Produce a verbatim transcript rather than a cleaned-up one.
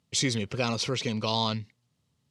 excuse me, Pagano's first game gone.